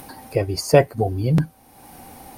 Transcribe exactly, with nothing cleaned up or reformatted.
Ke vi sekvu min.